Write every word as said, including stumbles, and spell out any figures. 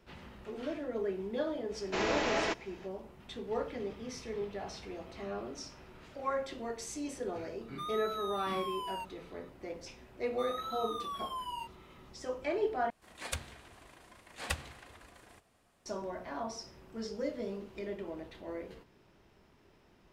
literally millions and millions of people to work in the eastern industrial towns or to work seasonally in a variety of different things. They weren't home to cook. So anybody somewhere else was living in a dormitory